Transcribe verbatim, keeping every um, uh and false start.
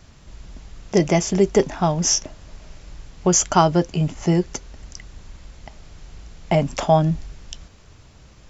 the desolated house was covered in filth and torn